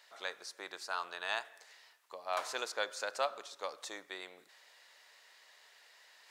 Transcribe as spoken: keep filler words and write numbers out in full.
Calculate the speed of sound in air. We've got our oscilloscope set up, which has got a two beam